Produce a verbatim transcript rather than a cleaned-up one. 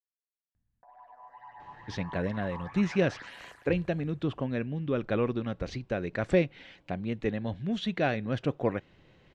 En cadena de noticias, treinta minutos con el mundo al calor de una tacita de café. También tenemos música en nuestros correspondientes.